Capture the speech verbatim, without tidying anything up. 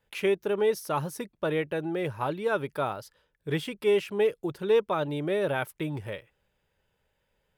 क्षेत्र में साहसिक पर्यटन में हालिया विकास ऋषिकेश में उथले पानी में रैफ़्टिंग है।